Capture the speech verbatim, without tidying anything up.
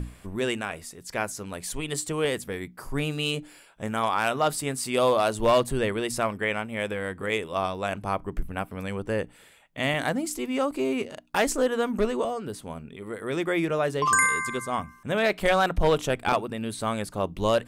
really nice. It's got some like sweetness to it. It's very creamy. You know, I love C N C O as well too. They really sound great on here. They're a great uh, Latin pop group if you're not familiar with it. And I think Stevie Aoki isolated them really well in this one. Really great utilization. It's a good song. And then we got Carolina Polachek out with a new song. It's called Blood